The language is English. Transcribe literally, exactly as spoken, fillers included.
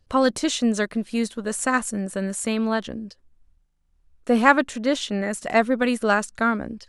Politicians are confused with assassins in the same legend. They have a tradition as to everybody's last garment.